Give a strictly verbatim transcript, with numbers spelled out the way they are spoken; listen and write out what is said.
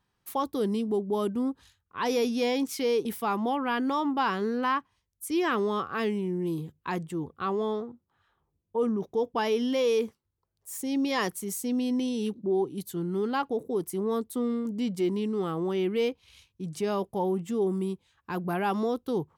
fọ́tò ní gbogbo ọdún, ayẹyẹ ń ṣe ìfàmọ́ra nọ́mbà ńlá tí àwọn arìnrìn-àjò, àwọn olùkópa ilé Simi àti Simi ní ipò ìtùnú lákòókò tí wọ́n tún ń díje nínú àwọn eré ìje ọkọ̀ ojú omi, agbára mọ́tò,